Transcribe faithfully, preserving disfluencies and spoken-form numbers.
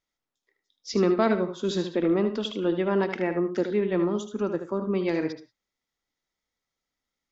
Sin embargo, sus experimentos lo llevan a crear un terrible monstruo deforme y agresivo.